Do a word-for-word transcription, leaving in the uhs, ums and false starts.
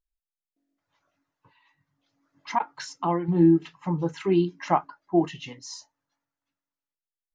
Trucks are removed from the three truck portages.